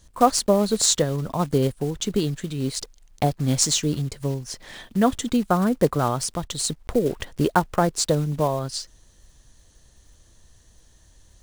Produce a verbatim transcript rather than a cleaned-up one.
Crossbars of stone are therefore to be introduced at necessary intervals, not to divide the glass but to support the upright stone bars.